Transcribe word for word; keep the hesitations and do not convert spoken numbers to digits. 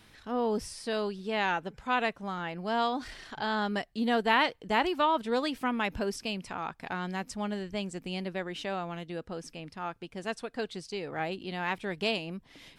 Oh, so yeah, the product line. Well, um, you know, that that evolved really from my post-game talk. Um, that's one of the things at the end of every show. I want to do a post-game talk because that's what coaches do, right? You know, after a game,